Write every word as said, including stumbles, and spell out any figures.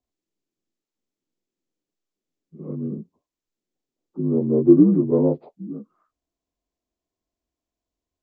Yani bilmiyorum ne dediğim gibi ben artık